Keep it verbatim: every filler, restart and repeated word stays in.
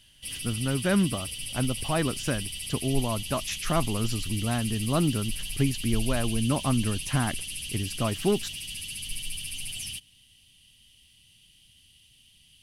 of November, and the pilot said to all our Dutch travellers as we land in London, please be aware we're not under attack, it is Guy Fawkes.